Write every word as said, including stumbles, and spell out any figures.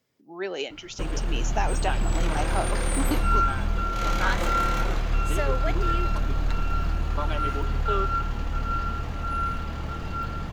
really interesting to me. So that was definitely my hook. Awesome. So what do you...